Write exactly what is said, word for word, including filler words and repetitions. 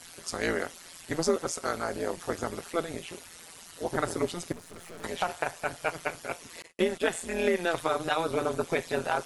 some area. Give us a, a, an idea of, for example, the flooding issue. What kind of solutions give us for the flooding issue? Interestingly enough, um, that was one of the questions asked